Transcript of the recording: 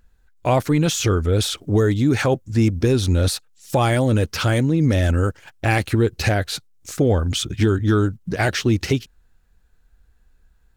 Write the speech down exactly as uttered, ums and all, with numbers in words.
offering a service where you help the business file in a timely manner accurate tax forms. You're, you're actually taking